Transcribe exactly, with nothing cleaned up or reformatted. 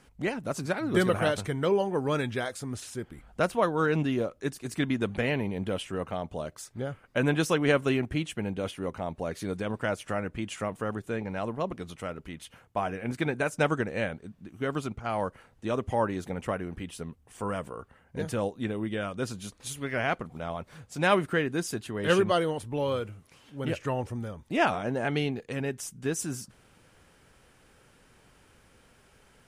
Yeah, that's exactly what's Democrats can no longer run in Jackson, Mississippi. That's why we're in the uh, – it's it's going to be the banning industrial complex. Yeah. And then just like we have the impeachment industrial complex, you know, Democrats are trying to impeach Trump for everything, and now the Republicans are trying to impeach Biden. And it's gonna that's never going to end. It, whoever's in power, the other party is going to try to impeach them forever yeah. until, you know, we get out. This is just, just going to happen from now on. So now we've created this situation. Everybody wants blood when yeah. it's drawn from them. Yeah, and I mean – and it's – this is –